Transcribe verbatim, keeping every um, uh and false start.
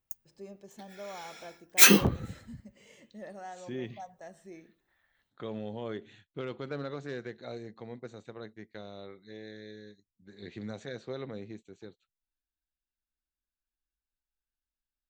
Estoy empezando a practicar tenis. De verdad, algo me Sí, encanta, sí. como hobby. Pero cuéntame una cosa, ¿y desde ca- eh, ¿cómo empezaste a practicar eh, de- gimnasia de suelo? Me dijiste, ¿cierto?